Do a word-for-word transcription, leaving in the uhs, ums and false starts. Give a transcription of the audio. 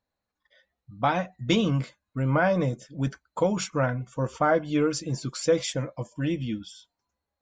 "Bing" remained with Cochran for five years in succession of reviews.